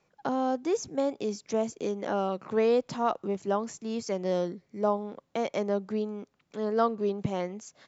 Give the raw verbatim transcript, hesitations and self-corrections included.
Uh, this man is dressed in a grey top with long sleeves and a long and, and a green and a long green pants